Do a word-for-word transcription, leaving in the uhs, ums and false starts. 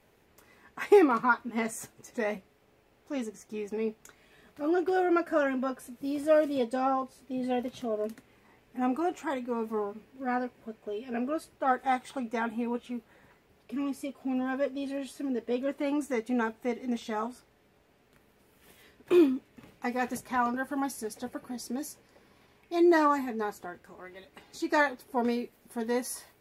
I am a hot mess today. Please excuse me. I'm going to go over my coloring books. These are the adults. These are the children. And I'm going to try to go over rather quickly. And I'm going to start actually down here, which you can only see a corner of it. These are some of the bigger things that do not fit in the shelves. I got this calendar for my sister for Christmas. And no, I have not started coloring it. She got it for me for this